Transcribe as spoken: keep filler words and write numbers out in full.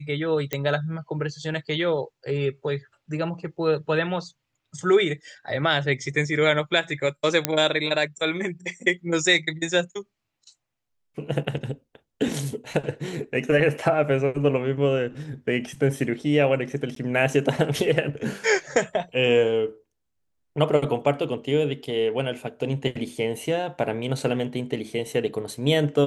que yo y tenga las mismas conversaciones que yo, eh, pues digamos que po- podemos fluir. Además, existen cirujanos plásticos, todo se puede arreglar actualmente. No sé, ¿qué piensas tú? Exacto, estaba pensando lo mismo de, de que existe cirugía, bueno, existe el gimnasio también. Eh, no, pero comparto contigo de que, bueno, el factor inteligencia, para mí no solamente inteligencia de conocimiento,